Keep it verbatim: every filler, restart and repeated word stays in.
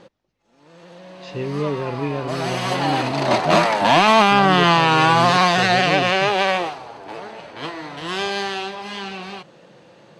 Seviyor garbi garbi.